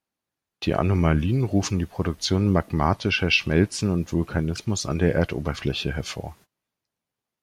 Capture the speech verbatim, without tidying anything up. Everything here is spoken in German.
Die Anomalien rufen die Produktion magmatischer Schmelzen und Vulkanismus an der Erdoberfläche hervor.